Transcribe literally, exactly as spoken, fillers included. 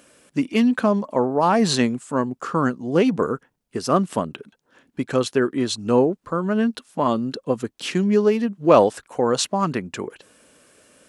The income arising from current labor is unfunded because there is no permanent fund of accumulated wealth corresponding to it.